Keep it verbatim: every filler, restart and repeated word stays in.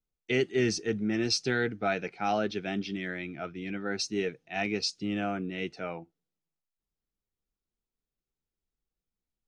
It is administered by the College of Engineering of the University of Agostinho Neto.